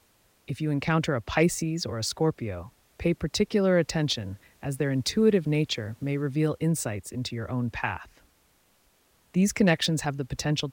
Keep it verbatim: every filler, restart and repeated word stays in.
If you encounter a Pisces or a Scorpio, pay particular attention as their intuitive nature may reveal insights into your own path. These connections have the potential